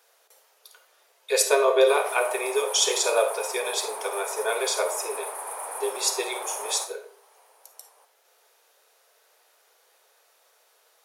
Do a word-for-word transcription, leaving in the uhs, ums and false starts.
Esta novela ha tenido seis adaptaciones internacionales al cine: The Mysterious mister